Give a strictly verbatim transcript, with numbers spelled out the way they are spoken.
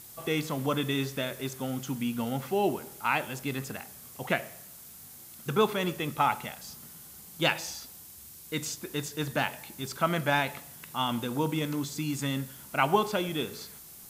updates on what it is that is going to be going forward. All right, let's get into that. Okay, the Built for Anything podcast. Yes, it's it's it's back. It's coming back. Um, there will be a new season, but I will tell you this: